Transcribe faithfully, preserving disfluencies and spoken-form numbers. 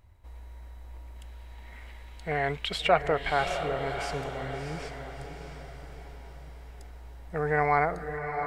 And just drop the opacity on every single one of these. And we're going to want to